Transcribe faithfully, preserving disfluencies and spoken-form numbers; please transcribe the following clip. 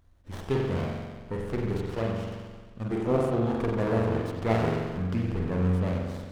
He stood there, her fingers clenched, and the awful look of malevolence gathered and deepened on her face.